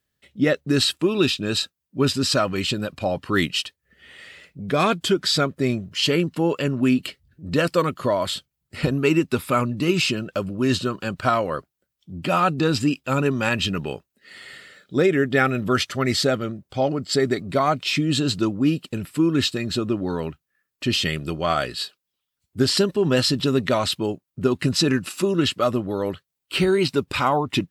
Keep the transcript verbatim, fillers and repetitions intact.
Yet this foolishness was the salvation that Paul preached. God took something shameful and weak, death on a cross, and made it the foundation of wisdom and power. God does the unimaginable. Later, down in verse twenty-seven, Paul would say that God chooses the weak and foolish things of the world to shame the wise. The simple message of the gospel, though considered foolish by the world, carries the power to